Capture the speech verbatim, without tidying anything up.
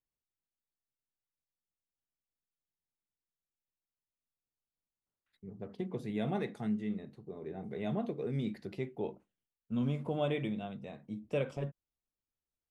だから結構それ山で感じるね、特に俺。なんか山とか海行くと結構飲み込まれるな、みたいな。行ったら帰って